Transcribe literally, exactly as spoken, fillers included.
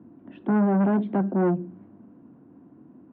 Что за врач такой?